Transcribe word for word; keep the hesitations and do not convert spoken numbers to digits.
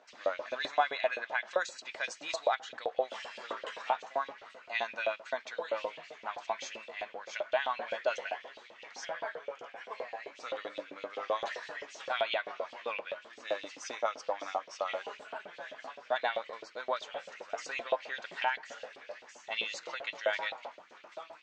Right. And the reason why we edited the pack first is because these will actually go over the platform, and the printer will malfunction and or shut down when it does that. So do we need to move it at all? Uh, yeah, we will, a little bit. Yeah, you can see how it's going outside. Right now, it was, it was right. So you go up here to pack, and you just click and drag it.